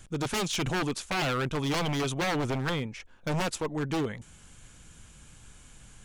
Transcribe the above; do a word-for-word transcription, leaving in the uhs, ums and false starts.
The defense should hold its fire until the enemy is well within range, and that's what we're doing.